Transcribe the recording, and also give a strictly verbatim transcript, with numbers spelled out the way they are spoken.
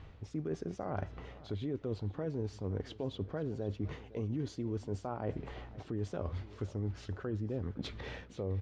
and see what's inside. So she'll throw some presents, some explosive presents at you, and you'll see what's inside for yourself for some, some crazy damage. So